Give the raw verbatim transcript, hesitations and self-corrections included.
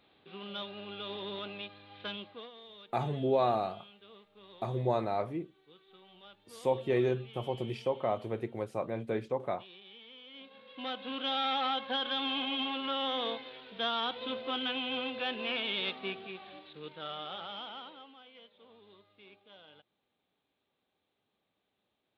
Arrumou a, arrumou a nave, só que ainda tá faltando estocar. Tu vai ter que começar a me ajudar a estocar.